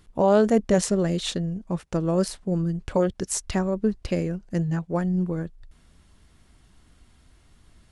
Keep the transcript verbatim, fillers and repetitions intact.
All the desolation of the lost woman told its terrible tale in that one word.